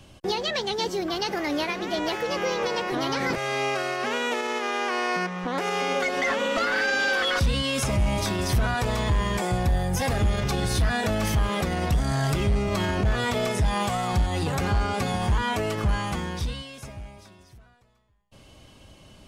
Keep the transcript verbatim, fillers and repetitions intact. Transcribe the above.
にゃにゃめにゃにゃじゅうにゃにゃとのにゃらびでにゃくにゃくいにゃにゃくにゃにゃはShe said she's falling, and I'm just trying to find a girl. You are my desire, you're all that I require. She said she's falling.